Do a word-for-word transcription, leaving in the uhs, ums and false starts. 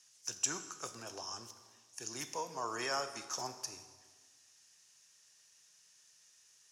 The Duke of Milan, Filippo Maria Visconti,